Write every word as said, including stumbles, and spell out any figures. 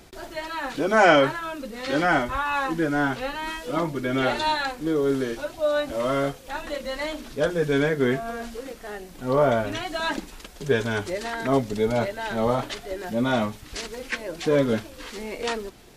Dena. Dena. Dena. Lampu dena. Me ole. Awa. Yalle dena go. Awa. Dena. Lampu dena. Awa. Dena. Tego.